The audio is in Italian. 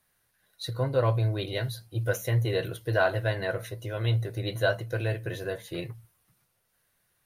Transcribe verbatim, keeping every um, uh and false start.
Secondo Robin Williams, i pazienti dell'ospedale vennero effettivamente utilizzati per le riprese del film.